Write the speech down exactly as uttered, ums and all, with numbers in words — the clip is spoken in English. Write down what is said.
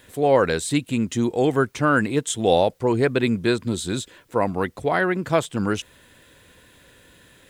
Florida seeking to overturn its law prohibiting businesses from requiring customers